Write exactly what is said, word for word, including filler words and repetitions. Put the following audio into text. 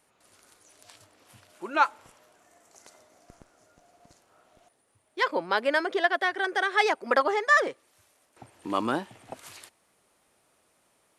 පුන්නා යකෝ මගේ නම කියලා කතා කරන් තරම් හයියක් උඹට කොහෙන්ද ආවේ මම